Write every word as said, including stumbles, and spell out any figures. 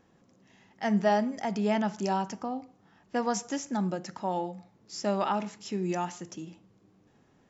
And then at the end of the article, there was this number to call, so out of curiosity.